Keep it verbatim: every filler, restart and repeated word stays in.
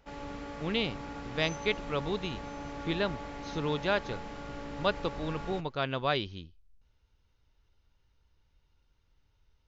उ'नें वेंकट प्रभु दी फिल्म सरोजा च म्हत्तवपूर्ण भूमका नभाई ही।